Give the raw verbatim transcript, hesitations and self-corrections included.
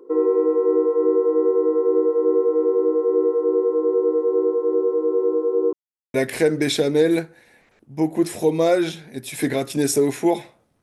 La crème béchamel, beaucoup de fromage et tu fais gratiner ça au four.